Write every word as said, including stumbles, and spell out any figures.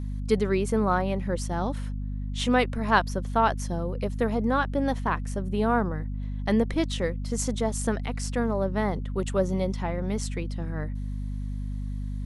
Did the reason lie in herself? She might perhaps have thought so if there had not been the facts of the armor, and the picture to suggest some external event which was an entire mystery to her.